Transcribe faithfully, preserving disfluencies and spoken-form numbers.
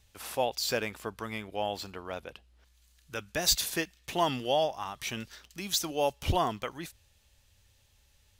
default setting for bringing walls into Revit. The best fit plumb wall option leaves the wall plumb but